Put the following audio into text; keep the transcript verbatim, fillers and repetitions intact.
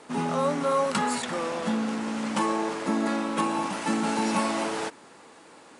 I'll know the score.